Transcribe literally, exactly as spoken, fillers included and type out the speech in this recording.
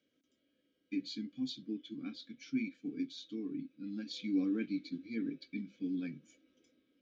It's impossible to ask a tree for its story unless you are ready to hear it in full length.